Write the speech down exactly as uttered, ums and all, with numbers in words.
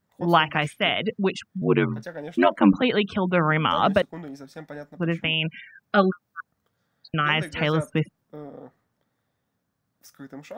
like I said, which would have not completely killed the rumor, but would have been a nice Taylor Swift.